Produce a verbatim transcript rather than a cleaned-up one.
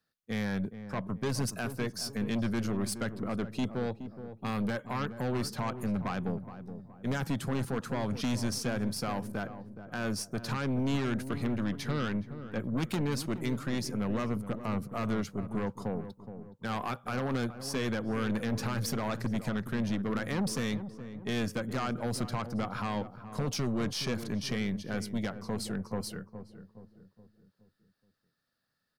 and proper business ethics and individual respect of other people um, that aren't always taught in the Bible. In Matthew twenty-four twelve, Jesus said himself that as the time neared for him to return, that wickedness would increase and the love of, of others would grow cold. Now, I, I don't want to say that we're in the end times at all. That could be kind of cringy, but what I am saying is that God also talked about how culture would shift and change as we got closer and closer.